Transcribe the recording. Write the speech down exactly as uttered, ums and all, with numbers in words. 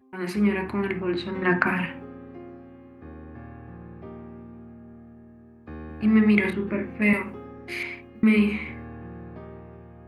Una señora con el bolso en la cara. Y me miró súper feo. Me